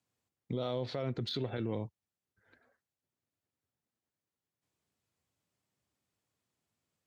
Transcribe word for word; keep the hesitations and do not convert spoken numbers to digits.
لا هو فعلًا تمثيله حلو آه.